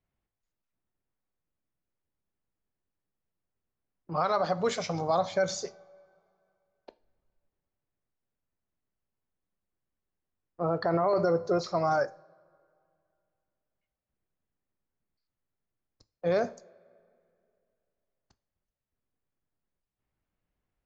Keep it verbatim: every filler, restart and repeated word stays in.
ما انا بحبوش عشان ما بعرفش ارسم. آه، كان عقده بنت وسخه معايا. ايه.